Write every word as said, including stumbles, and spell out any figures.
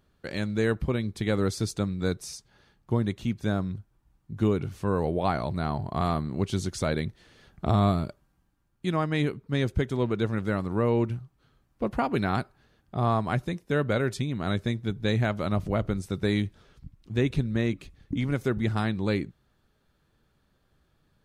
and they're putting together a system that's going to keep them good for a while now, um, which is exciting. Uh, you know, I may may have picked a little bit different if they're on the road, but probably not. Um, I think they're a better team, and I think that they have enough weapons that they they can make, even if they're behind late.